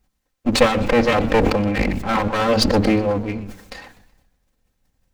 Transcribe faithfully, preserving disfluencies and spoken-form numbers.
जाते जाते तुमने आवाज तो दी होगी।